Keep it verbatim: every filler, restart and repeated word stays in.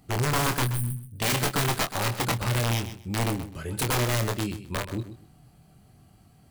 పిల్లవాళ్ళకు దీర్ఘకాలిక ఆర్థిక భారాన్ని మీరు భరించగలరా అన్నది మాకు